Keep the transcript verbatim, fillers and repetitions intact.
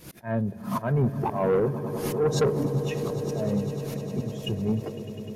and honey power also each contain instrumental